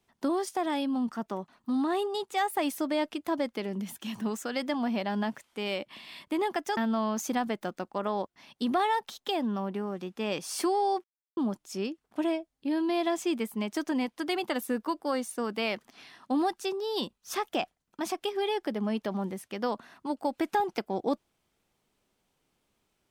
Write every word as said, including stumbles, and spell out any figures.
どうしたらいいもんかと、もう毎日朝磯辺焼き食べてるんですけど、それでも減らなくて、でなんかちょっとあの調べたところ、茨城県の料理で小餅、これ有名らしいですね。ちょっとネットで見たらすっごく美味しそうで、お餅に鮭、まあ、鮭フレークでもいいと思うんですけど、もうこうペタンってこう折っ